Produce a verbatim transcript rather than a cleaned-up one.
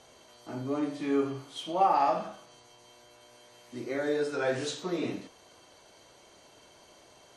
I'm going to swab the areas that I just cleaned.